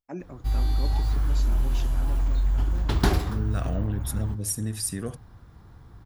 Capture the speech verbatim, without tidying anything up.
هل أو طب جربت تروح مثلا ورشة عمل بقى الكلام ده؟ لا عمري بصراحة، بس نفسي رحت